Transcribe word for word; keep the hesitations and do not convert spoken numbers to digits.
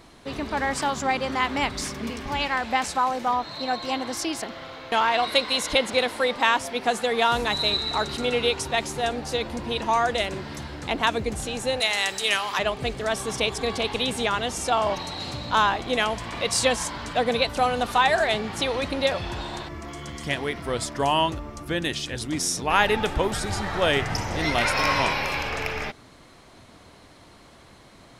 We can put ourselves right in that mix and be playing our best volleyball, you know, at the end of the season. You know, I don't think these kids get a free pass because they're young. I think our community expects them to compete hard and, and have a good season. And, you know, I don't think the rest of the state's going to take it easy on us. So, uh, you know, it's just they're going to get thrown in the fire and see what we can do. Can't wait for a strong finish as we slide into postseason play in less than a month.